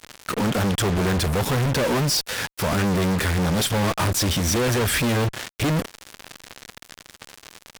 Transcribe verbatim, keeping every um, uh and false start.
und eine turbulente Woche hinter uns. Vor allen Dingen Karina Meschbauer hat sich sehr, sehr viel hin